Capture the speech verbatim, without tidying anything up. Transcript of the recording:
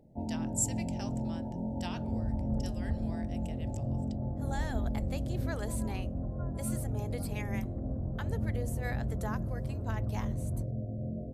dot civic health month dot org to learn more and get involved. Hello, and thank you for listening. This is Amanda Tarrant. I'm the producer of the Doc Working Podcast.